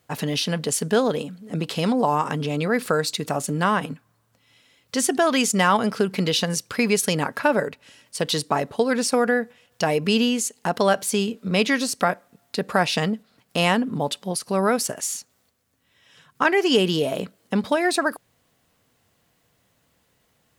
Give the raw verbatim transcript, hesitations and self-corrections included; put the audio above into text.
definition of disability, and became a law on January first, two thousand nine. Disabilities now include conditions previously not covered, such as bipolar disorder, diabetes, epilepsy, major dispre- depression, and multiple sclerosis. Under the A D A, employers are required